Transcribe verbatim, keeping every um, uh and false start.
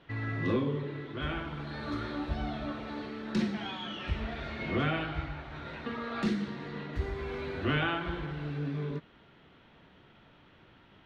Look round, round, round.